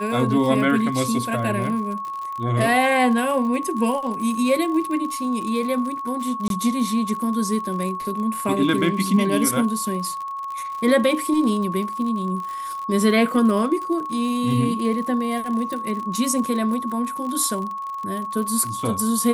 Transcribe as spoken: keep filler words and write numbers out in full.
É do American Muscle Car, né? Uhum. É, não, muito bom. E, e ele é muito bonitinho. E ele é muito bom de, de dirigir, de conduzir também. Todo mundo fala ele que é bem ele é uma das melhores, né, conduções. Ele é bem pequenininho, bem pequenininho. Mas ele é econômico e, uhum. e ele também era muito... Ele, dizem que ele é muito bom de condução, né? Todos os, todos os